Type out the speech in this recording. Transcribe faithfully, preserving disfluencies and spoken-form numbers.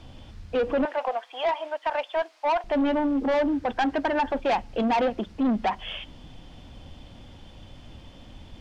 eh, fueron reconocidas en nuestra región por tener un rol importante para la sociedad en áreas distintas.